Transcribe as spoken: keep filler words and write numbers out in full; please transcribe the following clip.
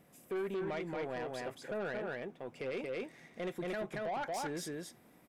thirty microamps of current, okay? And if we count the boxes,